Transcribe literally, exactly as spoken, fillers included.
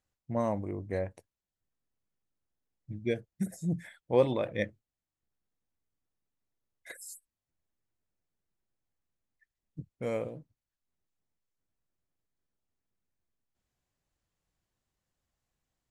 ما عمري وقعت. وقعت. والله يعني. آه.